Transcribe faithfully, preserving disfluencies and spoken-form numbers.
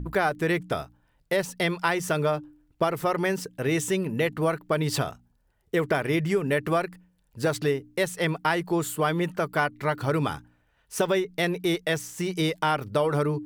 का अतिरिक्त एसएमआईसँग performance racing network पनि छ, एउटा रेडियो नेटवर्क जसले एसएमआईको स्वामित्वका ट्रकहरूमा सबै एनएससिएआर दौडहरू